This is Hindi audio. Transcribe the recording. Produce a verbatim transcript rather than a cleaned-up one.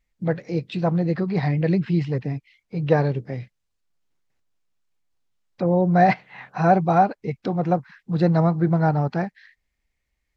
बट एक चीज आपने देखो कि हैंडलिंग फीस लेते हैं ग्यारह रुपए। तो मैं हर बार एक तो मतलब मुझे नमक भी मंगाना होता है।